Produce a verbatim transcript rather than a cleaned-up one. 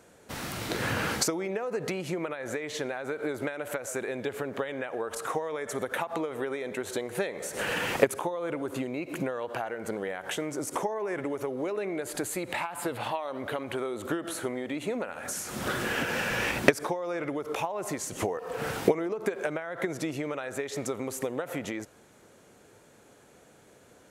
So we know that dehumanization, as it is manifested in different brain networks, correlates with a couple of really interesting things. It's correlated with unique neural patterns and reactions. It's correlated with a willingness to see passive harm come to those groups whom you dehumanize. It's correlated with policy support. When we looked at Americans' dehumanizations of Muslim refugees,